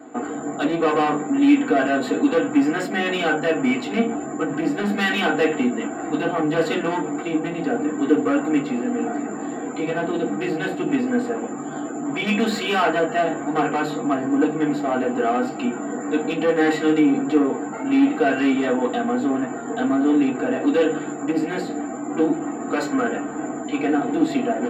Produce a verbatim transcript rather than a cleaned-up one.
अली बाबा lead कर रहा है, उधर बिजनेसमैन ही आता है बेचने और बिजनेसमैन ही आता है खरीदने। उधर हम जैसे लोग खरीदने नहीं जाते, उधर बल्क में चीज़ें मिलती हैं, ठीक है ना। तो उधर बिजनेस टू बिजनेस है। बी टू सी आ जाता है हमारे पास। हमारे मुल्क में मिसाल है दराज की, तो इंटरनेशनली जो लीड कर रही है वो अमेज़ोन है, अमेज़ोन लीड कर रहा है। उधर बिजनेस टू कस्टमर है, ठीक है ना, दूसरी टाइप